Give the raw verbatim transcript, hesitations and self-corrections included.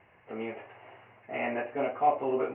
from you, and that's going to cost a little bit